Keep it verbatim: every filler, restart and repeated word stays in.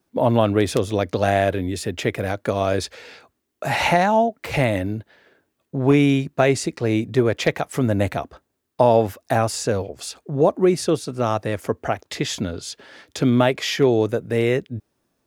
online resources like Glad, and you said, check it out, guys. How can we basically do a checkup from the neck up of ourselves? What resources are there for practitioners to make sure that they're